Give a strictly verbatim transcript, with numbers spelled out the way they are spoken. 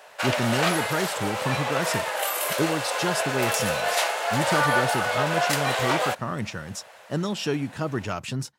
with the Know Your Price tool from Progressive. It works just the way it sounds. You tell Progressive how much you want to pay for car insurance, and they'll show you coverage options